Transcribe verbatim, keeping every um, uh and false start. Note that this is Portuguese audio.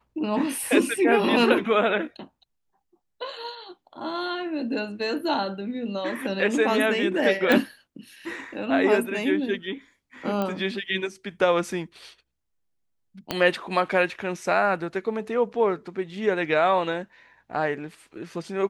Nossa Essa é a minha vida senhora. agora. Ai, meu Deus, pesado, viu? Nossa, eu nem não Essa é a faço minha nem vida ideia. agora. Eu não Aí faço outro dia nem eu ideia. cheguei, outro Ah, dia eu cheguei no hospital assim, um médico com uma cara de cansado. Eu até comentei, ô, pô, ortopedia, legal, né? Aí ele, f- ele falou assim, eu